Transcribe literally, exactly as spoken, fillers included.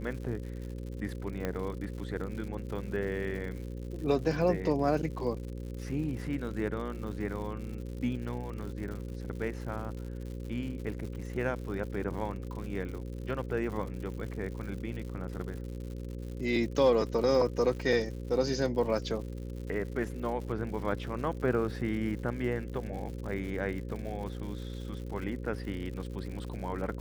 disponieron, dispusieron de un montón de... Los dejaron de... tomar licor. Sí, sí, nos dieron, nos dieron vino, nos dieron cerveza y el que quisiera podía pedir ron con hielo. Yo no pedí ron, yo me quedé con el vino y con la cerveza. Y Toro, Toro, Toro que, Toro sí se emborrachó. Eh, pues no, pues emborrachó no, pero sí también tomó, ahí, ahí tomó sus, sus politas y nos pusimos como a hablar